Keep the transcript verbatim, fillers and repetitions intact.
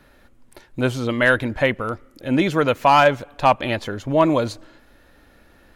This was an American paper, and these were the five top answers. One was